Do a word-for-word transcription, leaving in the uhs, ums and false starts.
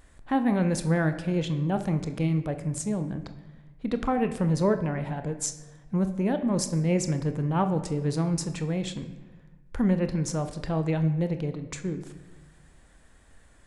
Having on this rare occasion nothing to gain by concealment, he departed from his ordinary habits, and with the utmost amazement at the novelty of his own situation, permitted himself to tell the unmitigated truth.